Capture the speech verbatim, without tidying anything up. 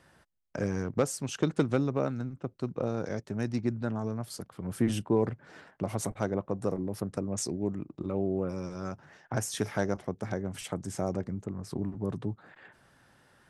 آه، بس مشكلة الفيلا بقى ان انت بتبقى اعتمادي جدا على نفسك، فما فيش جار. لو حصل حاجة لا قدر الله فانت المسؤول. لو آه، عايز تشيل حاجة تحط حاجة، مفيش حد يساعدك، انت المسؤول برضو.